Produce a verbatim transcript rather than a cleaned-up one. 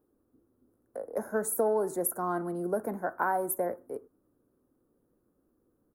her soul is just gone. When you look in her eyes, there, it,